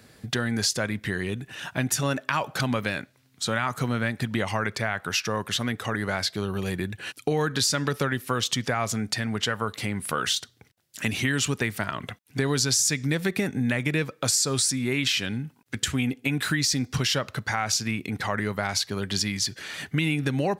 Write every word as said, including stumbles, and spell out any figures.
during the study period until an outcome event. So an outcome event could be a heart attack or stroke or something cardiovascular related, or December thirty-first, two thousand ten, whichever came first. And here's what they found. There was a significant negative association between increasing push-up capacity and cardiovascular disease, meaning the more